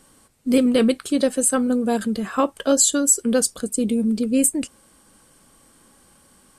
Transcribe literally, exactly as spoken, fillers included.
Neben der Mitgliederversammlung waren der Hauptausschuss und das Präsidium die wesentlichen